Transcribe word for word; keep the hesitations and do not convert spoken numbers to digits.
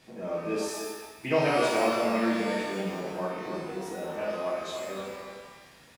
Uh, this, if you don't have this water line here, you can actually go into the market where it is that have a lot of spare.